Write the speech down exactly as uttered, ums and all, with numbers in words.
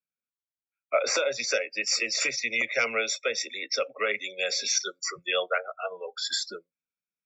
Uh, so as you say, it's it's fifty new cameras. Basically, it's upgrading their system from the old analog system